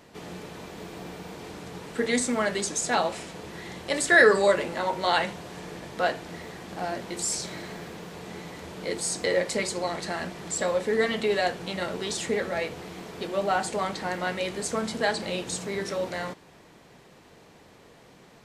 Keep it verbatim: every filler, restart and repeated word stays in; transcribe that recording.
producing one of these herself, and it's very rewarding, I won't lie, but uh, it's it's it takes a long time. So if you're going to do that, you know, at least treat it right. It will last a long time. I made this one in two thousand eight, it's three years old now.